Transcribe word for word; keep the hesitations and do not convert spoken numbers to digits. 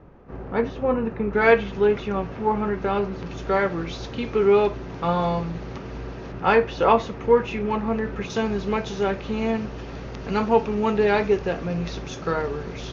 I just wanted to congratulate you on four hundred thousand subscribers. Keep it up. Um, I, I'll support you one hundred percent as much as I can, and I'm hoping one day I get that many subscribers.